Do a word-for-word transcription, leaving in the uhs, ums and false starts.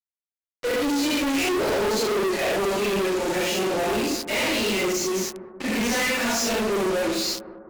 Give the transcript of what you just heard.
The institution will also look at working with professional bodies and agencies to design custom programs